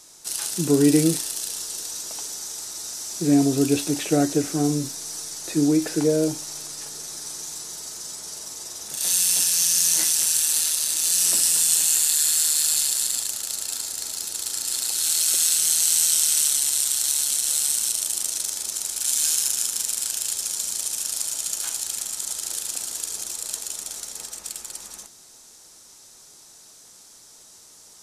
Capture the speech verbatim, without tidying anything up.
breeding. These animals were just extracted from two weeks ago.